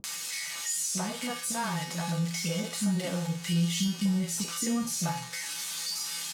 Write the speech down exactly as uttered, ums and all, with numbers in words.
Weiter zahlt damit Geld von der Europäischen Investitionsbank.